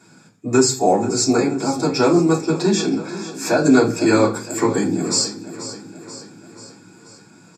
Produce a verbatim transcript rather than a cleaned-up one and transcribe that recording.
This form is named after German mathematician Ferdinand Georg Frobenius.